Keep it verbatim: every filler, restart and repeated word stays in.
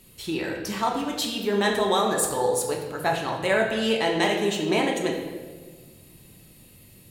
Here to help you achieve your mental wellness goals with professional therapy and medication management.